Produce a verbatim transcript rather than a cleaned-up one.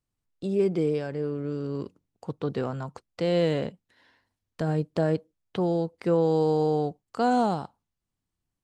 家でやれることではなくて、だいたい東京か